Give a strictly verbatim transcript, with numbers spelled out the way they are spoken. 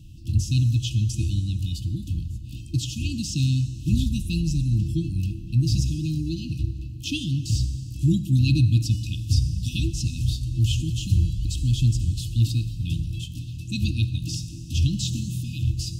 instead of the chunks that you live used to working with. It's trying to say, these are the things that are important, and this is how they're related. Chunks group related bits of text. Concepts are structural expressions of explicit knowledge. Think of it like this. Chunks store facts,